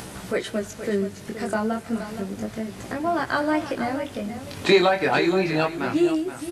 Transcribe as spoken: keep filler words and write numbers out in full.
which was food, because I love my food, I did. And well, I, I like it now again. Do you like it? Are you eating up now? Yes.